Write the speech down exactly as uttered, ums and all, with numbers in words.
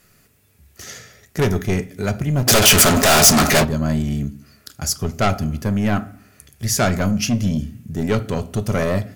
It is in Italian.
Credo che la prima traccia fantasma che abbia mai ascoltato in vita mia risalga a un C D degli otto otto tre